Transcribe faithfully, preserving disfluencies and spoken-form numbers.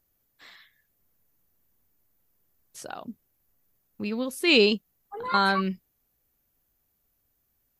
So we will see. Um,